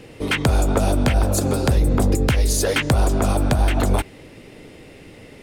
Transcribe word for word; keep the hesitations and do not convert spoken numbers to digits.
Bye, bye, bye, Timberlake, what the guys say, bye, bye, bye.